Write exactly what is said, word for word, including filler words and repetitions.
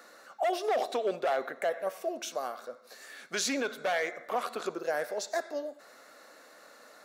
alsnog te ontduiken. Kijk naar Volkswagen. We zien het bij prachtige bedrijven als Apple.